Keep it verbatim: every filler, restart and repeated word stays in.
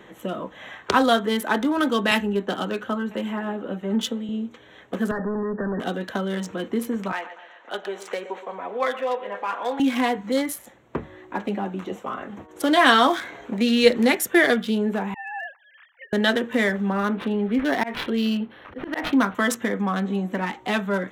So I love this. I do want to go back and get the other colors they have eventually, because I do need them in other colors, but this is like a good staple for my wardrobe, and if I only had this, I think I'd be just fine. So now the next pair of jeans I have, another pair of mom jeans. These are actually, this is actually my first pair of mom jeans that I ever